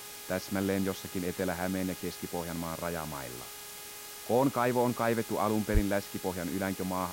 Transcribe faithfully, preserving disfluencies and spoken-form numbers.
täsmälleen jossakin Etelä-Hämeen ja Keski-Pohjanmaan rajamailla. Koon kaivo on kaivettu alun perin Läskipohjan ylänkömaahan